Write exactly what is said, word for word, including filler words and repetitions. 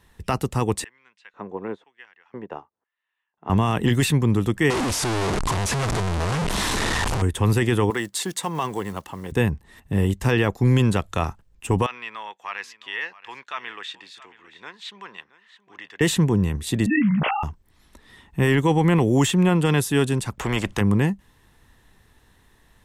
따뜻하고 재밌는 책 한 권을 소개하려 합니다. 아마 읽으신 분들도 꽤 있을 거라 생각됩니다. 전 세계적으로 이 칠천만 권이나 판매된 이탈리아 국민 작가 조반니노 과레스키의 돈 까밀로 시리즈로 불리는 신부님, 우리들의 신부님 시리즈입니다. 읽어보면 오십 년 전에 쓰여진 작품이기 때문에